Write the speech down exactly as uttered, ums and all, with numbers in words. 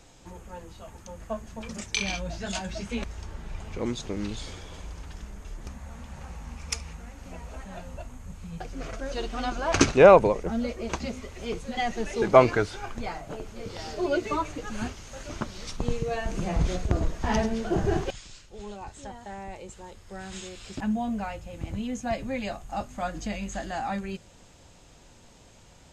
Walk around the shop and find footballs. Yeah, well, she doesn't know if she's seen. Johnston's. Do you want to come and have a look? Yeah, I'll have a look. Yeah. It's just, it's never sort of... bunkers. Yeah. It, it, oh, those baskets are nice. You, um, yeah, um, all of that stuff yeah. there is like branded. And one guy came in and he was like really up front, you know, he was like, look, I really...